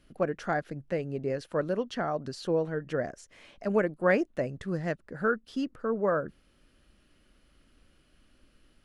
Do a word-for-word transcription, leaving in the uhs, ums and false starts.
what a trifling thing it is for a little child to soil her dress, and what a great thing to have her keep her word.